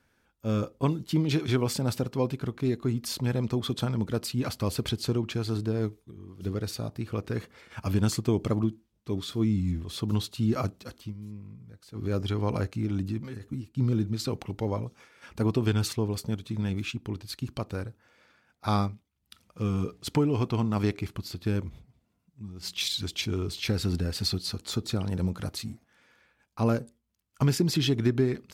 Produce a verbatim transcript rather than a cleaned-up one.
On tím, že, že vlastně nastartoval ty kroky jako jít směrem tou sociální demokracií a stal se předsedou ČSSD v devadesátých letech a vynesl to opravdu tou svojí osobností a, a tím, jak se vyjadřoval a jaký lidi, jak, jakými lidmi se obklopoval, tak ho to vyneslo vlastně do těch nejvyšších politických pater a e, spojilo ho toho navěky v podstatě s, s, s ČSSD, se so, sociální demokracií. Ale a myslím si, že kdyby